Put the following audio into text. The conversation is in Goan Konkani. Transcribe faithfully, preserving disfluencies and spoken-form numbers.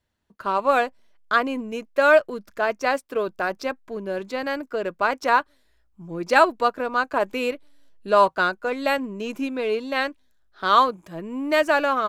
सुखावळ आनी नितळ उदकाच्या स्रोतांचें पुनर्जनन करपाच्या म्हज्या उपक्रमाखातीर लोकांकडल्यान निधी मेळिल्ल्यान हांव धन्य जालों हां.